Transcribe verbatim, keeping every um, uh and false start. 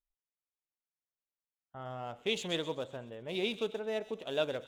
हाँ, फिश मेरे को पसंद है। मैं यही सोच रहा था यार कुछ अलग रखूँ।